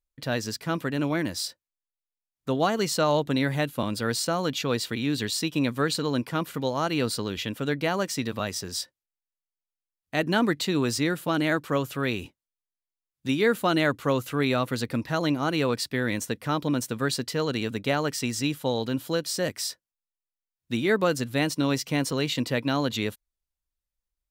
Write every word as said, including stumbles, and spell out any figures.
prioritizes comfort and awareness. The Wiley Saw open-ear headphones are a solid choice for users seeking a versatile and comfortable audio solution for their Galaxy devices. At number two is Earfun Air Pro three. The Earfun Air Pro three offers a compelling audio experience that complements the versatility of the Galaxy Z Fold and Flip six. The earbud's advanced noise cancellation technology